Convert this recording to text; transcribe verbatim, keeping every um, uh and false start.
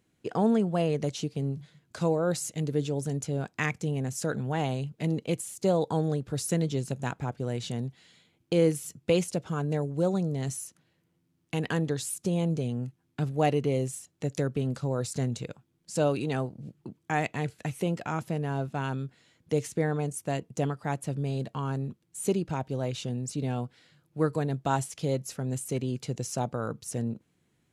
The only way that you can coerce individuals into acting in a certain way, and it's still only percentages of that population, is based upon their willingness and understanding of what it is that they're being coerced into. So, you know, I, I, I think often of um, the experiments that Democrats have made on city populations. You know, we're going to bus kids from the city to the suburbs, and